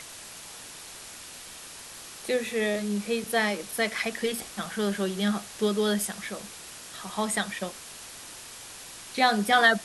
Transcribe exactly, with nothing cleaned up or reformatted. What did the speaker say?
就是你可以在在还可以享受的时候，一定要多多的享受，好好享受，这样你将来